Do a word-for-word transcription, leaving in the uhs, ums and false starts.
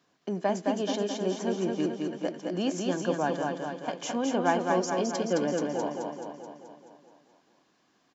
Investigations later revealed that Lee's younger brother had thrown the rifles into the reservoir.